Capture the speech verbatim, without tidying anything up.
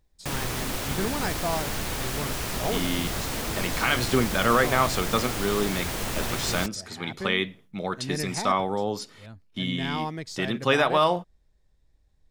Even when I thought they weren't going. He, and he kind of is doing better right now, so it doesn't really make as much sense, because when he played more Tizen style roles, yeah. he didn't play that well.